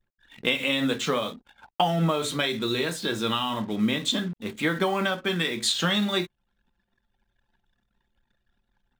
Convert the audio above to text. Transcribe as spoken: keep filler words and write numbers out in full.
in the truck. Almost made the list as an honorable mention. If you're going up into extremely